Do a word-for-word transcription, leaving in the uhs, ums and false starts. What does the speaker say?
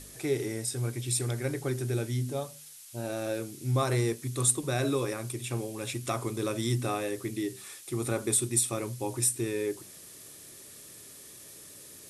che eh, sembra che ci sia una grande qualità della vita, eh, un mare piuttosto bello e anche, diciamo, una città con della vita e quindi che potrebbe soddisfare un po' queste,